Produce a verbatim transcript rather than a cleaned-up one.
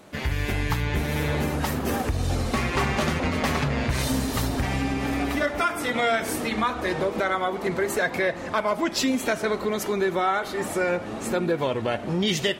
Iertați-mă, stimate domn, dar am avut impresia că am avut cinstea să vă cunosc undeva și să stăm de vorbă. Nici de